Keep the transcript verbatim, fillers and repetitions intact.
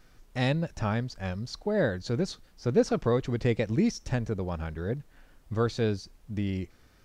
n times m squared. So this, so this approach would take at least ten to the one hundred versus the